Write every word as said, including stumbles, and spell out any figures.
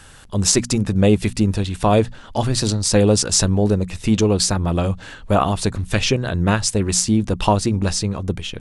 On the sixteenth of May fifteen thirty-five, officers and sailors assembled in the Cathedral of Saint Malo, where after confession and mass they received the parting blessing of the bishop.